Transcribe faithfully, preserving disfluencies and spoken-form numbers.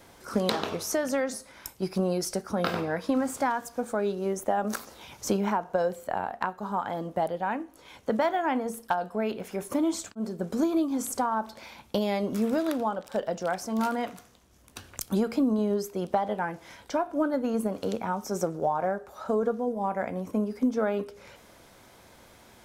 clean up your scissors. You can use to clean your hemostats before you use them. So you have both uh, alcohol and betadine. The betadine is uh, great if you're finished, the bleeding has stopped, and you really want to put a dressing on it. You can use the betadine. Drop one of these in eight ounces of water, potable water, anything you can drink.